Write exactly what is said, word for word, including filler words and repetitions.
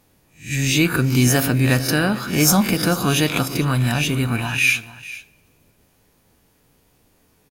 Jugés comme des affabulateurs, les enquêteurs rejettent leurs témoignages et les relâchent.